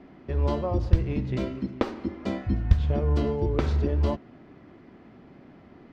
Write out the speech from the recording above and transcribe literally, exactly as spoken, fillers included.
in Love City, terrorist in